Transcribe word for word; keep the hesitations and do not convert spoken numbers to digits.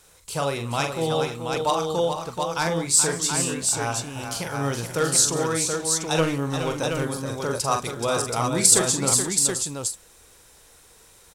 Kelly and Michael, Kelly and Michael debacle. I'm researching, I'm researching uh, I can't remember the third story. Third story. I don't even remember what that third, what the third topic was, but I'm researching those. I'm researching those.